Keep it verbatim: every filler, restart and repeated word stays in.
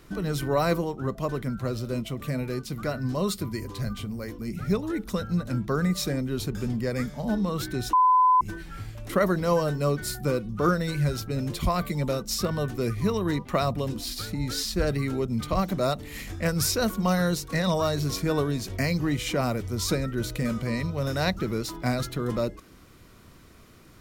And his rival Republican presidential candidates have gotten most of the attention lately. Hillary Clinton and Bernie Sanders have been getting almost as Trevor Noah notes that Bernie has been talking about some of the Hillary problems he said he wouldn't talk about, and Seth Meyers analyzes Hillary's angry shot at the Sanders campaign when an activist asked her about